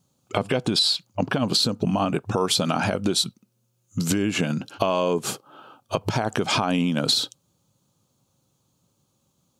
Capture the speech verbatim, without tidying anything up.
I've got this, I'm kind of a simple-minded person. I have this vision of a pack of hyenas